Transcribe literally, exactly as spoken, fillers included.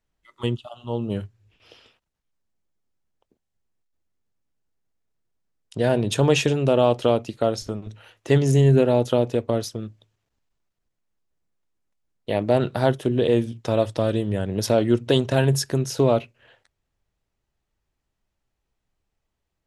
Yapma imkanın olmuyor. Yani çamaşırını da rahat rahat yıkarsın. Temizliğini de rahat rahat yaparsın. Yani ben her türlü ev taraftarıyım yani. Mesela yurtta internet sıkıntısı var.